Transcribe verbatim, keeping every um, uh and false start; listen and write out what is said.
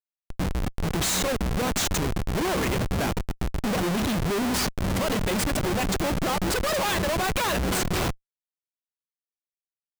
There's so much to worry about. We got leaky roofs, flooded basements, electrical problems. What do I know about guns?